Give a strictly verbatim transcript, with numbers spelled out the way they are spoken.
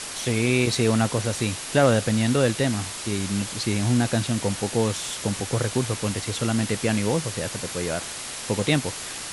Sí, sí, una cosa así. Claro, dependiendo del tema. Si, si es una canción con pocos, con pocos recursos, ponte si es solamente piano y voz, o sea, eso te puede llevar poco tiempo.